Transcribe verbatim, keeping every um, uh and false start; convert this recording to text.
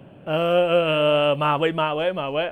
เออเออมาไว้มาไว้มาไว้